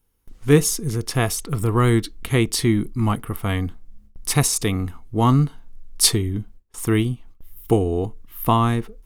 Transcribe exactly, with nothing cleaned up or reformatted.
This is a test of the Rode K two microphone. Testing one, two, three, four, five,